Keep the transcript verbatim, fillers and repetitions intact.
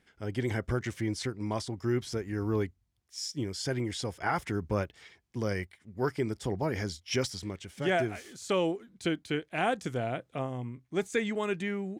uh, getting hypertrophy in certain muscle groups that you're really, you know, setting yourself after, but like working the total body has just as much effective. Yeah. So to, to add to that, um, let's say you want to do